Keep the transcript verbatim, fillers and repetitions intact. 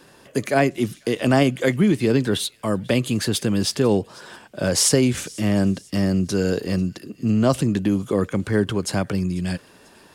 Like I, if, and I agree with you. I think there's, our banking system is still uh, safe and and uh, and nothing to do or compared to what's happening in the United States.